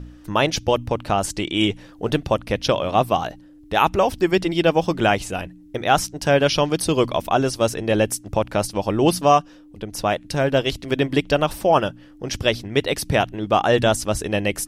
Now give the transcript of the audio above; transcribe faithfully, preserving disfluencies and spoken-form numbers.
meinsportpodcast punkt de und im Podcatcher eurer Wahl. Der Ablauf, der wird in jeder Woche gleich sein. Im ersten Teil, da schauen wir zurück auf alles, was in der letzten Podcast-Woche los war, und im zweiten Teil, da richten wir den Blick dann nach vorne und sprechen mit Experten über all das, was in der nächsten